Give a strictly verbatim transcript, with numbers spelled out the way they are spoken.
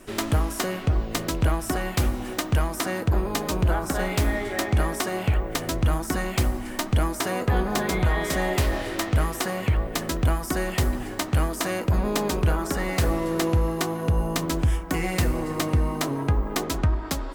Danser, danser, danser, mmh, danser, danser, danser, danser, mmh, danser, danser, danser, danser, mmh, danser, oh, eh, oh.